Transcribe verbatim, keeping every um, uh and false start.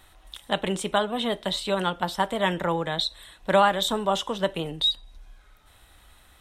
La principal vegetació en el passat eren roures, però ara són boscos de pins.